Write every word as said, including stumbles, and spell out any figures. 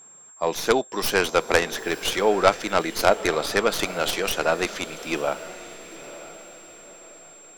El seu procés de preinscripció haurà finalitzat i la seva assignació serà definitiva.